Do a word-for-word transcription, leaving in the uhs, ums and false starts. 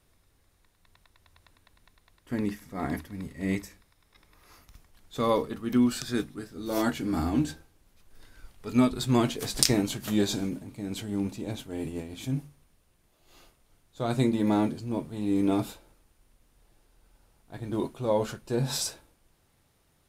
twenty-five, twenty-eight. So it reduces it with a large amount, but not as much as the Cancer G S M and Cancer U M T S radiation. So I think the amount is not really enough. I can do a closer test